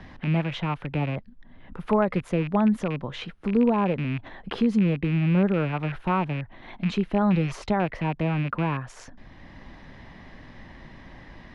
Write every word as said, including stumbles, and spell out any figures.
I never shall forget it. Before I could say one syllable, she flew out at me, accusing me of being the murderer of her father, and she fell into hysterics out there on the grass.